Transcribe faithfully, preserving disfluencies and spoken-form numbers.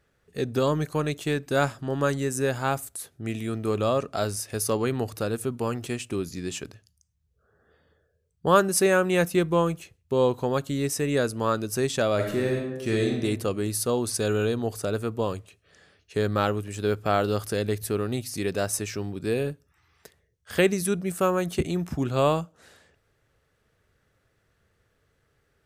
ادعا میکنه که ده ممیز هفت میلیون دلار از حسابهای مختلف بانکش دزدیده شده. مهندسای امنیتی بانک با کمک یه سری از مهندسای شبکه که این دیتابیس ها و سرورهای مختلف بانک که مربوط میشده به پرداخت الکترونیک زیر دستشون بوده، خیلی زود میفهمن که این پولها